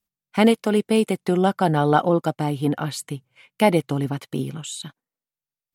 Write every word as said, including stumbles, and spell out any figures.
Hänet oli peitetty lakan alla olkapäihin asti, kädet olivat piilossa.